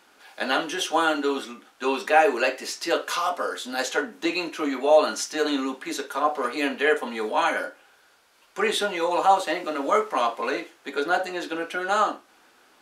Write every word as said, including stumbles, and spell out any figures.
And I'm just one of those those guys who like to steal coppers, and I start digging through your wall and stealing a little piece of copper here and there from your wire. Pretty soon your old house ain't going to work properly because nothing is going to turn on.